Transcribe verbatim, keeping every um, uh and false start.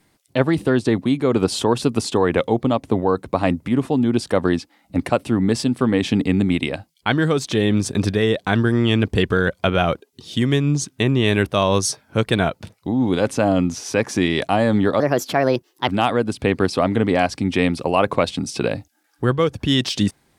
Every Thursday, we go to the source of the story to open up the work behind beautiful new discoveries and cut through misinformation in the media. I'm your host, James, and today I'm bringing in a paper about humans and Neanderthals hooking up. Ooh, that sounds sexy. I am your other host, Charlie. I've not read this paper, so I'm going to be asking James a lot of questions today. We're both PhD